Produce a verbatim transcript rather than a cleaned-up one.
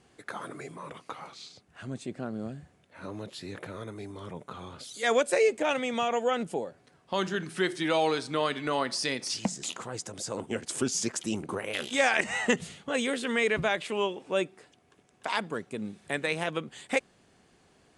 Economy model costs. How much the economy what? How much the economy model costs. Yeah, what's that economy model run for? one hundred fifty dollars and ninety-nine cents. Jesus Christ, I'm selling yours for sixteen grand. Yeah, well, yours are made of actual, like, fabric, and, and they have them. Hey.